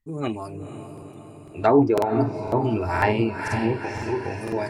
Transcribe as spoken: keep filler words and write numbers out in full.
Đúng là mình đấu vòng đấu không lại, xong cuối cùng cuối cùng phải quay